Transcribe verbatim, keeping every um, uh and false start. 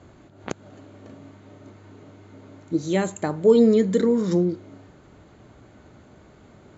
я с тобой не дружу